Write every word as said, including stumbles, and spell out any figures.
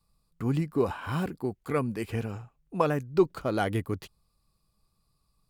टोलीको हारको क्रम देखेर मलाई दुःख लागेको थियो।